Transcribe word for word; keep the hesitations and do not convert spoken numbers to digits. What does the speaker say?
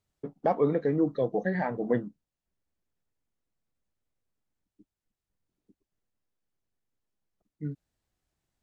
đáp ứng được cái nhu cầu của khách hàng của mình. Ừ.